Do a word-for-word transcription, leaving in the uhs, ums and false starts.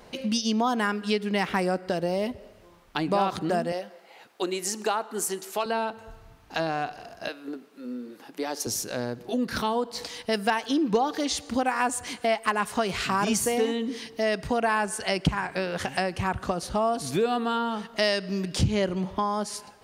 بی ایمانم یه دونه حیات داره، باغ داره. Und in diesem Garten sind voller äh, wie heißt es äh, Unkraut. و این باغش پر از علف‌های هرزه، پر از کرکاس هاست، Würmer، کرم هاست.